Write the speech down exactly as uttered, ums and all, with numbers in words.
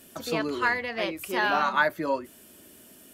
to Absolutely. be a part of it. So I feel